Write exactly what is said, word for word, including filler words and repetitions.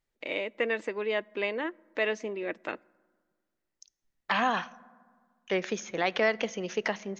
Eh, tener seguridad plena, pero sin libertad. Ah, qué difícil. Hay que ver qué significa sin